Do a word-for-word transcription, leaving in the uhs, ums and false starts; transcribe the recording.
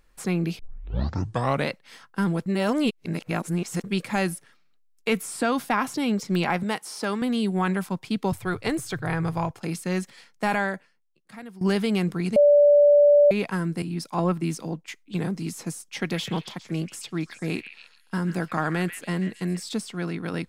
listening to hear about it um, with Nellie Nielsen, because it's so fascinating to me. I've met so many wonderful people through Instagram, of all places, that are kind of living and breathing. Um, they use all of these old, you know, these his traditional techniques to recreate um, their garments. And, and it's just really, really